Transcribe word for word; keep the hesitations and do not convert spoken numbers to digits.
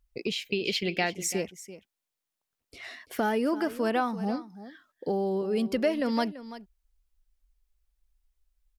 إيش في إيش اللي قاعد يصير. فيوقف وراهم وينتبه له مق